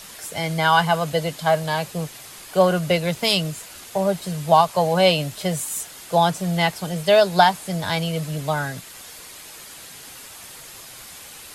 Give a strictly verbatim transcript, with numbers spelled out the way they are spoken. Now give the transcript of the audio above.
and now I have a bigger title, now I can go to bigger things, or just walk away and just go on to the next one. Is there a lesson I need to be learned?